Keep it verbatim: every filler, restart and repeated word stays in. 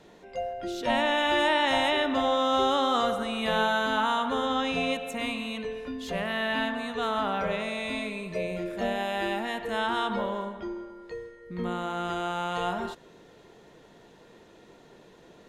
Shem oz liyamo yitain, Shem yivarech et amo.